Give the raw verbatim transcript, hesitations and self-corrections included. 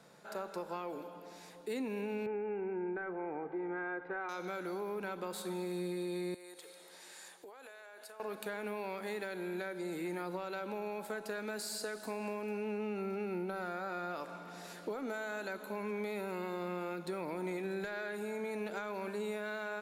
تطغوا إنه بما تعملون بصير ولا تركنوا إلى الذين ظلموا فتمسكم النار وما لكم من دون الله من أولياء